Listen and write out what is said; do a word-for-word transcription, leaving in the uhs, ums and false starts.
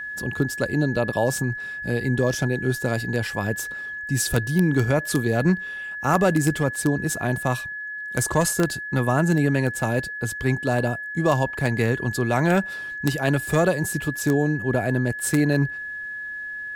und KünstlerInnen da draußen äh, in Deutschland, in Österreich, in der Schweiz, die es verdienen, gehört zu werden. Aber die Situation ist einfach, es kostet eine wahnsinnige Menge Zeit, es bringt leider überhaupt kein Geld und solange nicht eine Förderinstitution oder eine Mäzenin